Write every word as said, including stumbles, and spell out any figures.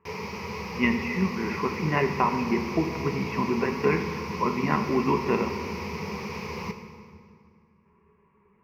Bien sûr, le choix final parmi les propositions de Battles revient aux auteurs.